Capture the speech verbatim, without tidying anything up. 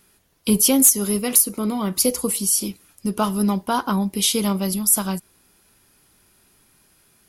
Étienne se révèle cependant un piètre officier, ne parvenant pas à empêcher l'invasion sarrasine.